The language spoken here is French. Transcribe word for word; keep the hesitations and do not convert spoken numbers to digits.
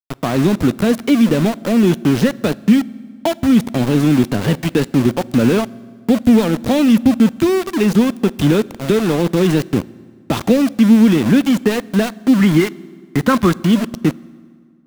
Par exemple, le treize, évidemment, on ne se jette pas dessus. En plus, en raison de sa réputation de porte-malheur, pour pouvoir le prendre, il faut que tous les autres pilotes donnent leur autorisation. Par contre, si vous voulez le dix-sept, là, oubliez, c'est impossible, c'est